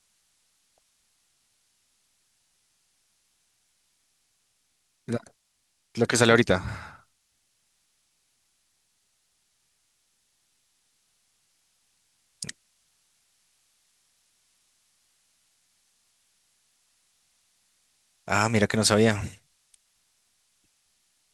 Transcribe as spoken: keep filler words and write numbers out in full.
La- lo que sale ahorita. Ah, mira que no sabía.